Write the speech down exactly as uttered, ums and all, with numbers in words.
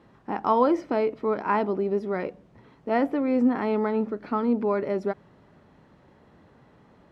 I always fight for what I believe is right. That is the reason I am running for county board as rep.